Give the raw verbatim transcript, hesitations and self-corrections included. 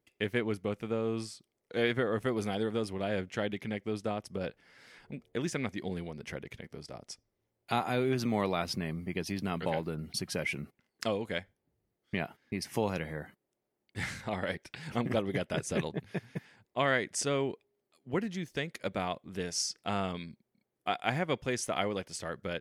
if it was both of those, if it, or if it was neither of those, would I have tried to connect those dots? But at least I'm not the only one that tried to connect those dots. Uh, it was more last name because he's not bald okay. in succession. Oh, okay. Yeah, he's full head of hair. All right. I'm glad we got that settled. All right. So what did you think about this? Um, I, I have a place that I would like to start, but